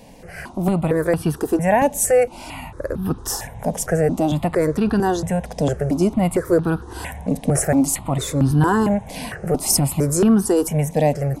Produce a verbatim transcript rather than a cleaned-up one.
выборами в Российской Федерации. Вот, как сказать, даже такая интрига нас ждет, кто же победит на этих выборах. Мы с вами до сих пор еще не знаем. Вот все следим за этими избирательными